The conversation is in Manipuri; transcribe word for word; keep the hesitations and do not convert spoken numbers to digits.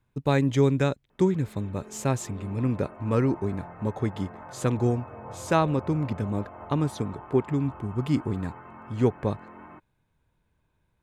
ꯑꯜꯄꯥꯏꯟ ꯖꯣꯟꯗ ꯇꯣꯏꯅ ꯐꯪꯕ ꯁꯥꯁꯤꯡꯒꯤ ꯃꯅꯨꯡꯗ ꯃꯔꯨꯑꯣꯏꯅ ꯃꯈꯣꯏꯒꯤ ꯁꯪꯒꯣꯝ, ꯁꯥ ꯃꯇꯨꯝꯒꯤꯗꯃꯛ ꯑꯃꯁꯨꯡ ꯄꯣꯠꯂꯨꯝ ꯄꯨꯕꯒꯤ ꯑꯣꯏꯅ ꯌꯣꯛꯄ